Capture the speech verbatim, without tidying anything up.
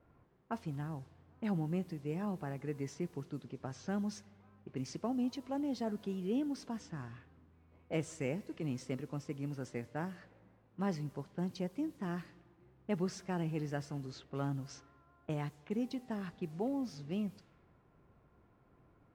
Afinal, é o momento ideal para agradecer por tudo que passamos e principalmente planejar o que iremos passar. É certo que nem sempre conseguimos acertar, mas o importante é tentar, é buscar a realização dos planos, é acreditar que bons ventos